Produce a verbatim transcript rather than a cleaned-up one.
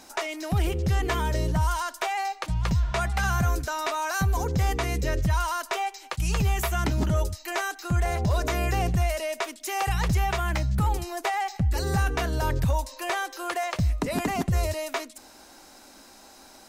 तेनू हिक नाल ला के पटा रौंदा वाला मोढे ते जचा के कीने सानू रोकना कुड़े ओ जेड़े तेरे पिछे राजे बन घूमदे कल्ला कल्ला ठोकना कुड़े जेड़े तेरे विच